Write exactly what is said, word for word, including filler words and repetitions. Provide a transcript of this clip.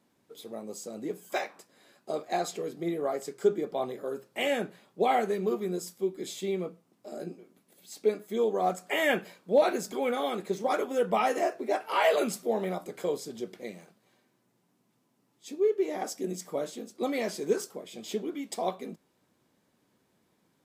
around the sun, the effect of asteroids, meteorites that could be upon the Earth, and why are they moving this Fukushima uh, spent fuel rods, and what is going on? Because right over there by that, we got islands forming off the coast of Japan. Should we be asking these questions? Let me ask you this question. Should we be talking